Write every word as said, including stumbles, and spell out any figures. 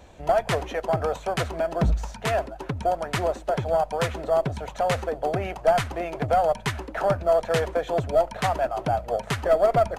Microchip under a service member's skin. Former U S Special Operations officers tell us they believe that's being developed. Current military officials won't comment on that, Wolf. Yeah, what about the